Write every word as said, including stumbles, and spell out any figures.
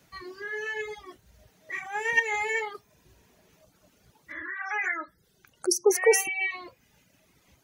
Kus kus kus.